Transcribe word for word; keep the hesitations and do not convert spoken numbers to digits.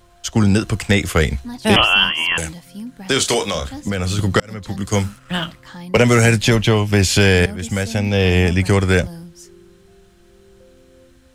skulle ned på knæ for en. Ja. Det, ja. Det er jo stort nok, men altså skulle gøre det med publikum. Ja. Hvordan vil du have det, Jojo, hvis, øh, hvis Mads han, øh, lige gjorde det der?